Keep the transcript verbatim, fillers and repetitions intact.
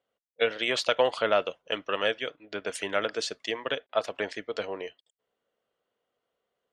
El río está congelado, en promedio, desde finales de septiembre hasta principios de junio.